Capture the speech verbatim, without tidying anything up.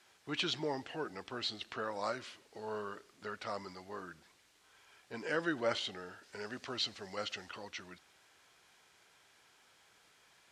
Which is more important, a person's prayer life or their time in the Word? And every Westerner and every person from Western culture would